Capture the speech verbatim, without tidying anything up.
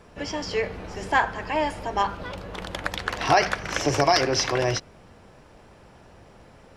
副社主須佐孝康様。はい、須佐様よろしくお願いします。